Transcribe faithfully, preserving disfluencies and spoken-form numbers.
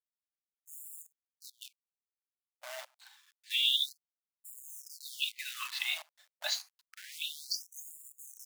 بس